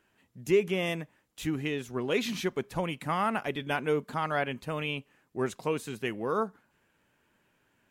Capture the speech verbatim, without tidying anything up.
dig in to his relationship with Tony Khan. I did not know Conrad and Tony were as close as they were.